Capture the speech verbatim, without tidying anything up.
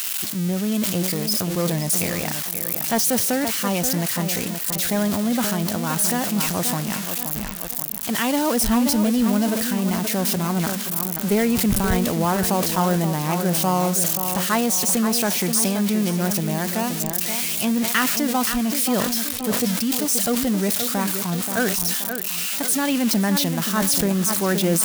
million acres of wilderness area. That's the third highest in the country, trailing only behind Alaska and California. And Idaho is home to many one-of-a-kind natural phenomena. There you can find a waterfall taller than Niagara Falls, the highest single-structured sand dune in North America, and an active volcanic field with the deepest open rift crack on Earth. That's not even to mention the hot springs, gorges,